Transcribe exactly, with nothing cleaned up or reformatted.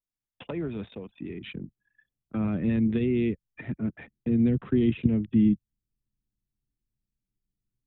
Players Association, uh, and they, uh, in their creation of the